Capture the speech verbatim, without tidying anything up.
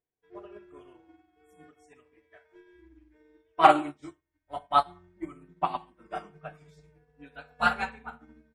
negara sumber sinopika parang unjuk lepat diun pangapunten karo Kanjeng nyutak parang atimat